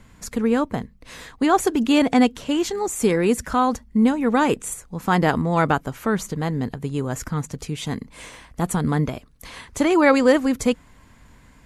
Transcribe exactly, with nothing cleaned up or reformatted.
could reopen. We also begin an occasional series called Know Your Rights. We'll find out more about the First Amendment of the U S Constitution. That's on Monday. Today, Where We Live, we've taken